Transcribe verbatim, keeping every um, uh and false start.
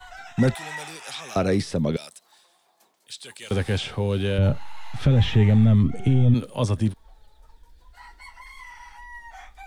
Mert különben halálra iszza magát. És tök érdekes, hogy a feleségem nem, én az a típus,